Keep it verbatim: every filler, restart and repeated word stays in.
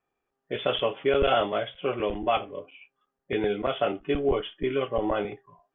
Es asociada a maestros lombardos en el más antiguo estilo románico.